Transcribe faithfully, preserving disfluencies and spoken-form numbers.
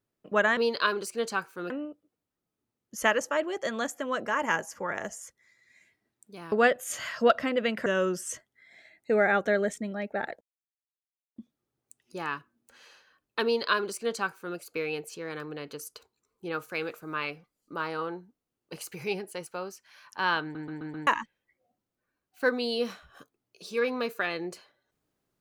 What I I'm mean, I'm just gonna talk from a I'm satisfied with and less than what God has for us. Yeah. What's what kind of encour those who are out there listening like that? Yeah. I mean, I'm just gonna talk from experience here, and I'm gonna just, you know, frame it from my my own experience, I suppose. Um, Yeah. for me, hearing my friend